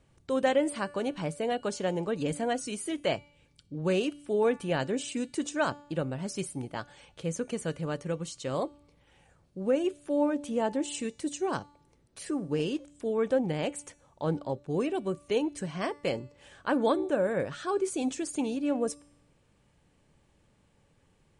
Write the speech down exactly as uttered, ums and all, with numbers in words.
또 다른 사건이 발생할 것이라는 걸 예상할 수 있을 때 wait for the other shoe to drop 이런 말 할 수 있습니다. 계속해서 대화 들어보시죠. Wait for the other shoe to drop. To wait for the next unavoidable thing to happen. I wonder how this interesting idiom was